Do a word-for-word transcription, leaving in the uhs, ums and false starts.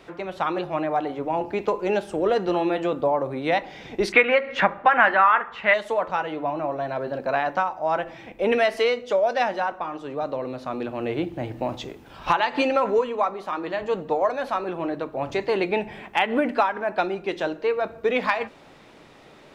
में शामिल होने वाले युवाओं की तो इन सोलह दिनों में जो दौड़ हुई है इसके लिए छप्पन हजार छह सौ अठारह युवाओं ने ऑनलाइन आवेदन कराया था और इनमें से चौदह हजार पांच सौ युवा दौड़ में शामिल होने ही नहीं पहुंचे। हालांकि इनमें वो युवा भी शामिल हैं जो दौड़ में शामिल होने तो पहुंचे थे, लेकिन एडमिट कार्ड में कमी के चलते वह प्री हाइट